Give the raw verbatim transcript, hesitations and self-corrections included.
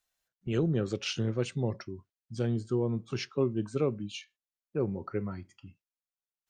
Nie umiał zatrzymywać moczu i zanim zdołano cośkolwiek zrobić, jął mokre majtki.